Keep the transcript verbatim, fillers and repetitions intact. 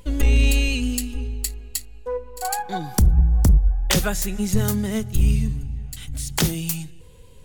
me. Mm. Ever since I met you, it's been